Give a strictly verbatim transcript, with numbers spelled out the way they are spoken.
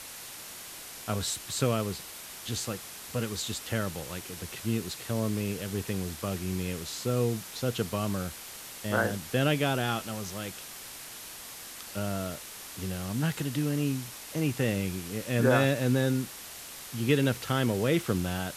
I was so I was just like, but it was just terrible. Like the commute was killing me. Everything was bugging me. It was so such a bummer. And right. then I got out and I was like, uh, you know, I'm not going to do any anything. And yeah. then and then you get enough time away from that,